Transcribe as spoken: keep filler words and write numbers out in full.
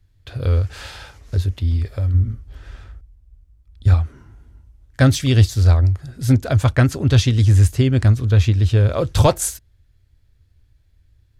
Äh, also die, ähm, ja, ganz schwierig zu sagen. Es sind einfach ganz unterschiedliche Systeme, ganz unterschiedliche, trotz